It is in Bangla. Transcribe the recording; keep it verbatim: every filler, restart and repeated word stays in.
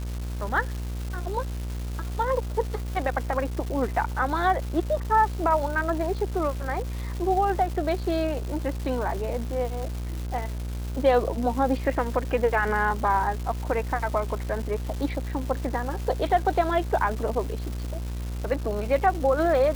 রোমা, আমার আমার ক্ষেত্রে ব্যাপারটা আবার একটু উল্টা। আমার ইতিহাস বা অন্যান্য জিনিসের তুলনায় ভূগোলটা একটু বেশি ইন্টারেস্টিং লাগে। যে আহ, যে মহাবিশ্ব সম্পর্কে জানা বা অক্ষরেখা কর্কটক্রান্তি রেখা এইসব সম্পর্কে জানা, তো এটার প্রতি আমার একটু আগ্রহ বেশি ছিল। তবে তুমি যেটা বললে